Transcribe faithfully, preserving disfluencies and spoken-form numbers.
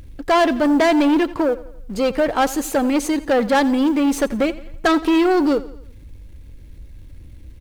घर बंदै नेईं रक्खो। जेकर अस समें सिर कर्जा नेईं देई सकदे तां केह् होग?